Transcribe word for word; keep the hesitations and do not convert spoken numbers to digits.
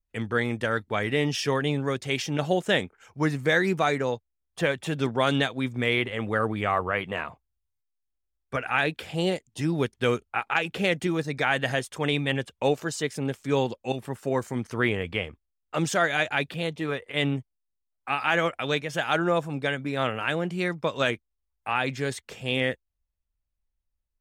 and bringing Derek White in, shortening rotation, the whole thing was very vital to, to the run that we've made and where we are right now. But I can't do with those. I can't do with a guy that has twenty minutes, zero for six in the field, zero for four from three in a game. I'm sorry, I, I can't do it. And I, I don't, like I said, I don't know if I'm going to be on an island here, but like, I just can't